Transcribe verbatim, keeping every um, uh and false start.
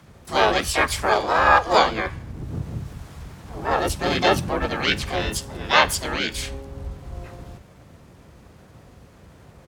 Well, it sucks for a lot longer. Wow, this really does border the reach, because that's the reach.